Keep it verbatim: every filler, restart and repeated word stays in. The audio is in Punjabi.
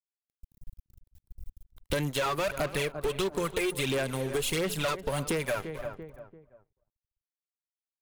ਤੰਜਾਵਰ ਅਤੇ ਪੁਦੁਕੋਟਈ ਜ਼ਿਲ੍ਹਿਆਂ ਨੂੰ ਵਿਸ਼ੇਸ਼ ਲਾਭ ਪਹੁੰਚੇਗਾ।